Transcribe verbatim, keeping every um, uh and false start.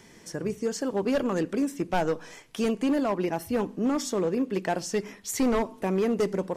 servicio es el Gobierno del Principado quien tiene la obligación no solo de implicarse, sino también de proporcionar